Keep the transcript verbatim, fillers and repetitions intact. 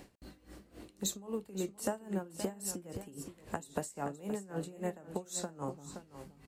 És molt utilitzada en el jazz llatí, especialment en el gènere bossa nova.